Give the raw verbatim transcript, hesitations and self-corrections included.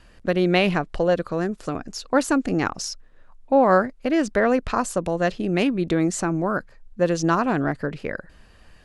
but he may have political influence or something else. Or it is barely possible that he may be doing some work that is not on record here.